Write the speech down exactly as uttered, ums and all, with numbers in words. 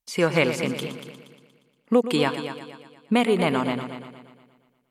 Sio Helsinki. Lukija Meri Nenonen.